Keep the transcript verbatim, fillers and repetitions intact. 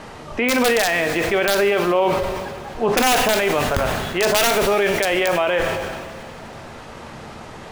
तीन बजे आए हैं, जिसकी वजह से ये व्लॉग उतना अच्छा नहीं बन सका। ये सारा कसूर इनका ही है, हमारे